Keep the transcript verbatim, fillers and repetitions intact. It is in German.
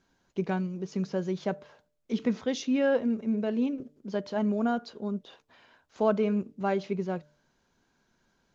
gegangen, beziehungsweise ich habe, ich bin frisch hier in, in Berlin seit einem Monat und vor dem war ich, wie gesagt,